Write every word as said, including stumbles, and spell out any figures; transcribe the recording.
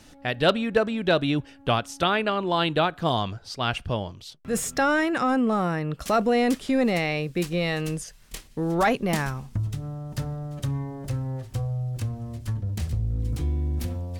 at www.steinonline.com slash poems. The Stein Online Clubland Q and A begins right now.